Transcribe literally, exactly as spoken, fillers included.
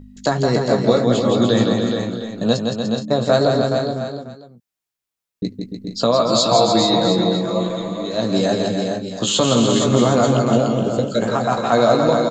تفتح لي ابواب مش موجوده هنا. الناس الناس كده فعلا، سواء اصحابي او اهلي، يعني خصوصا لما بيشوفوا الواحد عنده طموح بيفكر يحقق حاجه اكبر،